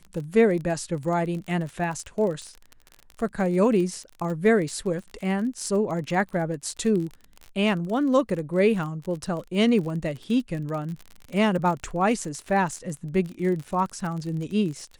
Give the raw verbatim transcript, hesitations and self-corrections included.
the very best of riding and a fast horse, for coyotes are very swift, and so are jackrabbits too, and one look at a greyhound will tell anyone that he can run, and about twice as fast as the big-eared foxhounds in the east.